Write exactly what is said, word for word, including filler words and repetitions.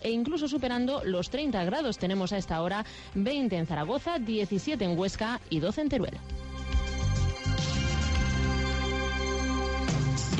e incluso superando los treinta grados. Tenemos a esta hora veinte en Zaragoza, diecisiete en Huesca y doce en Teruel.